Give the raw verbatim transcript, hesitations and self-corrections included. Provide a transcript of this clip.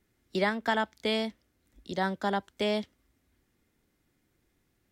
Iran kalapte, Iran kalapte.